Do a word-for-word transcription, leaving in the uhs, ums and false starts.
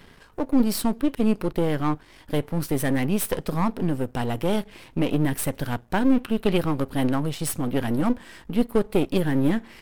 aux conditions plus plénipotentes. Réponse des analystes, Trump ne veut pas la guerre, mais il n'acceptera pas non plus que l'Iran reprenne l'enrichissement d'uranium du côté iranien,